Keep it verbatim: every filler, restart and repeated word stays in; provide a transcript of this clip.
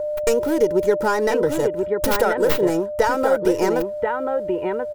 Included with your Prime membership. With your Prime to start membership. listening, download, start the listening, download the Amazon.